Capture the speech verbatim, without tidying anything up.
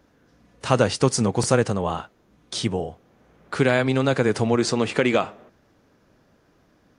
ただ一つ残されたのは希望。暗闇の中で灯るその光が